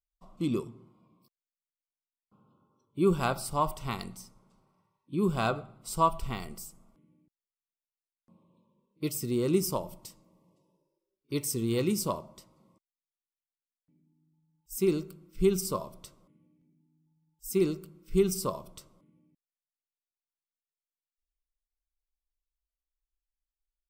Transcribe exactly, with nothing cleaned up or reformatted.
pillow. You have soft hands. You have soft hands. It's really soft. It's really soft. Silk feels soft. Silk feels soft.